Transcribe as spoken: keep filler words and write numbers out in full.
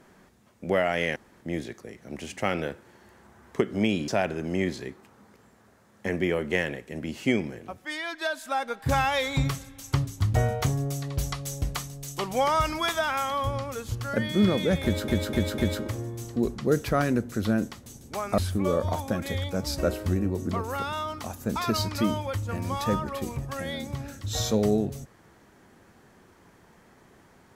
where I am musically. I'm just trying to put me inside of the music and be organic and be human. I feel just like a kite, but one without a string. At Blue Note Records, it's, it's, it's, we're trying to present us who are authentic. That's, that's really what we look for. Authenticity and integrity and soul.